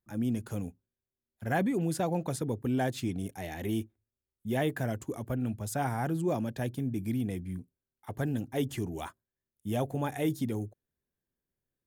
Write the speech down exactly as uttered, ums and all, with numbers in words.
Aminu Kano. Rabi'u Musa Kwankwaso Bafullace ne a yare, ya yi karatu a fannin fasaha har zuwa matakin digiri na biyu a fannin aikin ruwa, ya kuma aiki da hukumar